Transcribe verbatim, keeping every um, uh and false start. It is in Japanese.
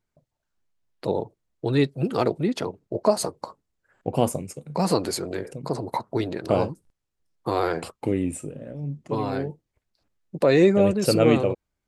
と、お姉、んあれ、お姉ちゃん、お母さんか。お母さんですかね。お母さんですよね。お母さんもかっこいいんだよはい。な。はい。かっこいいですね。本当にはい。やもっぱ映う。いや、めっ画ですが、ちゃ涙も。